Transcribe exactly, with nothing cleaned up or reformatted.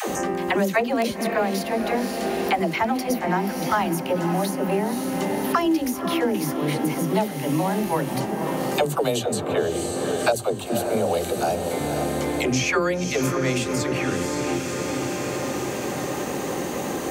And with regulations growing stricter and the penalties for non-compliance getting more severe, finding security solutions has never been more important. Information security, that's what keeps me awake at night. Ensuring information security.